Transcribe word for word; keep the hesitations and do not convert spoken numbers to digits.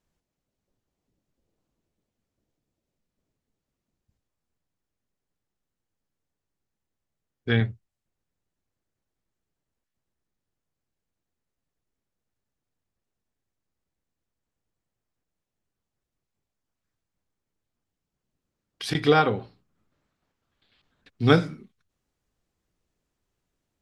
Sí, sí, claro. No es,